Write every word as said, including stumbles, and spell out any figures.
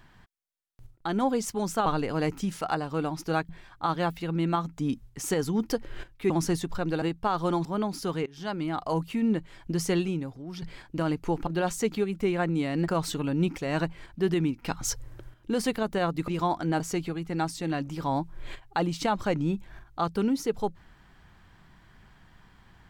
Un non responsable relatif à la relance de la a réaffirmé mardi seize août que le Conseil suprême de la pas renoncerait jamais à aucune de ces lignes rouges dans les pourparlers de la sécurité iranienne, accord sur le nucléaire de deux mille quinze. Le secrétaire du Iran à la sécurité nationale d'Iran, Ali Shamkhani, a tenu ses propos.